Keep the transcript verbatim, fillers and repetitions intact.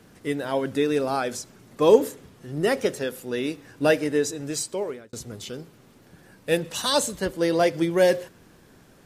in our daily lives, both negatively, like it is in this story I just mentioned, and positively, like we read